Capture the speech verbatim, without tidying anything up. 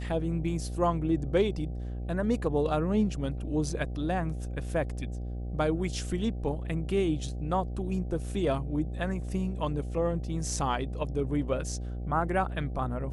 having been strongly debated, an amicable arrangement was at length effected, by which Filippo engaged not to interfere with anything on the Florentine side of the rivers Magra and Panaro.